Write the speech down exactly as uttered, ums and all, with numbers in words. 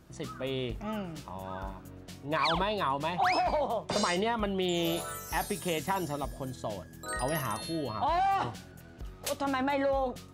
สิบปีอ๋อเหงาไหมเหงาไหมสมัยเนี้ยมันมีแอปพลิเคชันสำหรับคนโสดเอาไว้หาคู่ครับโอ้ทำไมไม่รู้